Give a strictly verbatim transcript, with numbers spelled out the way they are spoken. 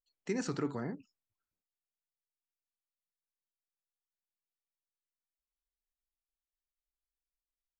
Tiene su truco, ¿eh?